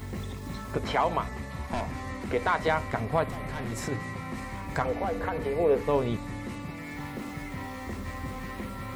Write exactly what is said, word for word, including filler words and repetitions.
的条码，哦，给大家赶快看一次，赶快看节目的时候你。